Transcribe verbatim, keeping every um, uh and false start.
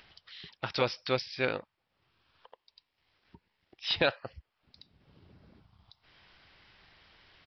Ach, du hast, du hast ja. Tja.